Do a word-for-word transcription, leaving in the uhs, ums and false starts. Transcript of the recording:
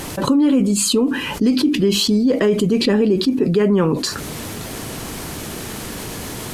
La première édition, l'équipe des filles a été déclarée l'équipe gagnante.